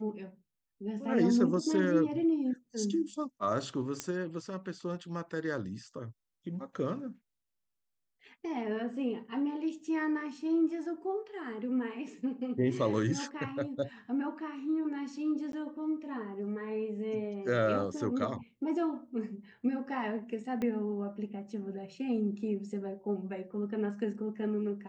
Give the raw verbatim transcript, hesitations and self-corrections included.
Eu É gastaria isso, é muito você. mais dinheiro nisso. Que fantástico. Você, você é uma pessoa antimaterialista. Que bacana. É, assim, a minha listinha na Shein diz o contrário, mas Quem falou o meu isso? carrinho, o meu carrinho na Shein diz o contrário, mas é, É, eu o seu também, carro? mas eu, o meu carro, que sabe o aplicativo da Shein que você vai, com- vai colocando as coisas, colocando no